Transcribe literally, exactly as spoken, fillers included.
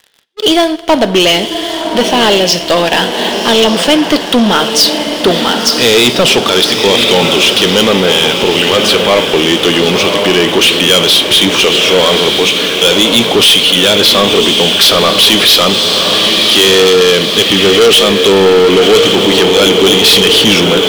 Ήταν πάντα μπλε, δεν θα άλλαζε τώρα, αλλά μου φαίνεται too much. Too much. Ε, ήταν σοκαριστικό αυτό όντως και εμένα με προβλημάτισε πάρα πολύ το γεγονός ότι πήρε είκοσι χιλιάδες ψήφους αυτός ο άνθρωπος, δηλαδή είκοσι χιλιάδες άνθρωποι τον ξαναψήφισαν και επιβεβαίωσαν το λογότυπο που είχε βγάλει που έλεγε συνεχίζουμε.